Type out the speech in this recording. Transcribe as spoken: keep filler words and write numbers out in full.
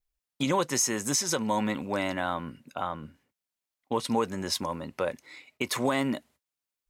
You know what this is? This is a moment when, um, um, well, it's more than this moment, but it's when